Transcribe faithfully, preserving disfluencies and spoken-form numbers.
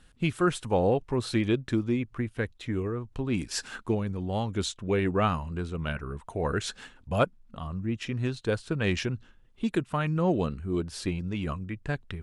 He first of all proceeded to the prefecture of police, going the longest way round as a matter of course, but on reaching his destination he could find no one who had seen the young detective.